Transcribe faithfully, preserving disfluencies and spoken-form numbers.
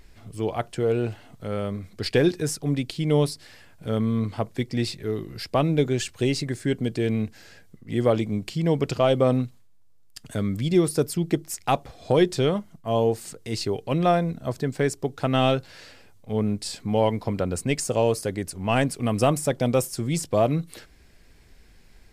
so aktuell äh, bestellt ist um die Kinos. Ähm, habe wirklich äh, spannende Gespräche geführt mit den jeweiligen Kinobetreibern. Ähm, Videos dazu gibt es ab heute auf Echo Online auf dem Facebook-Kanal. Und morgen kommt dann das nächste raus, da geht es um Mainz. Und am Samstag dann das zu Wiesbaden.